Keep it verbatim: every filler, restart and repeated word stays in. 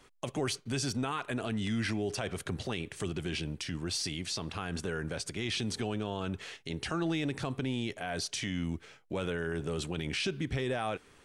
Of course, this is not an unusual type of complaint for the division to receive. Sometimes there are investigations going on internally in a company as to whether those winnings should be paid out.